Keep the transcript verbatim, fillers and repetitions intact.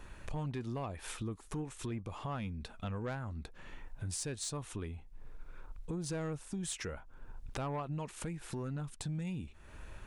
pondered life, looked thoughtfully behind and around, and said softly, "O Zarathustra, thou art not faithful enough to me.